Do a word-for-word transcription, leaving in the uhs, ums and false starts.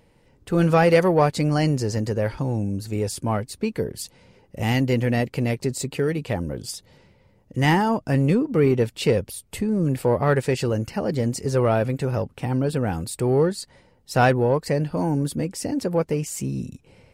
to invite ever-watching lenses into their homes via smart speakers and internet-connected security cameras. Now, a new breed of chips tuned for artificial intelligence is arriving to help cameras around stores, sidewalks, and homes make sense of what they see.